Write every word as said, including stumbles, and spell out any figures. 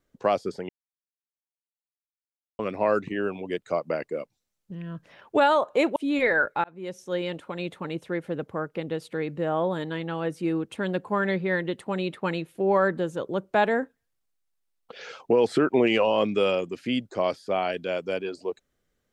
processing and hard here, and we'll get caught back up. Yeah. Well, it was a year, obviously, in twenty twenty-three for the pork industry, Bill. And I know as you turn the corner here into twenty twenty-four, does it look better? Well, certainly on the, the feed cost side, uh, that is looking